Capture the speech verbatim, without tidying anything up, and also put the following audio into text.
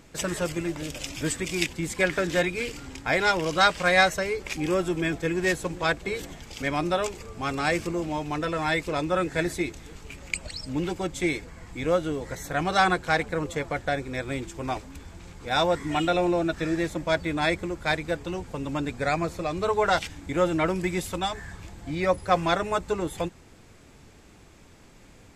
శాసనసభ్యుల దృష్టికి తీసుకెళ్లడం జరిగి అయినా వృధా ప్రయాసై ఈరోజు మేము తెలుగుదేశం పార్టీ మేమందరం మా నాయకులు మా మండల నాయకులు అందరం కలిసి ముందుకొచ్చి ఈరోజు ఒక శ్రమదాన కార్యక్రమం చేపట్టడానికి నిర్ణయించుకున్నాం. యావత్ మండలంలో ఉన్న తెలుగుదేశం పార్టీ నాయకులు కార్యకర్తలు కొంతమంది గ్రామస్తులు అందరూ కూడా ఈరోజు నడుం బిగిస్తున్నాం. ఈ యొక్క మరమ్మతులు సొంత